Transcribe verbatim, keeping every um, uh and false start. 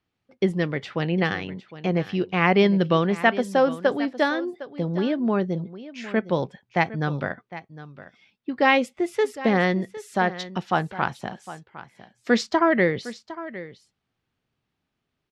is number twenty-nine. And if you add in the bonus episodes that we've done, then we have more than tripled that number. You guys, this has been such a fun process. For starters,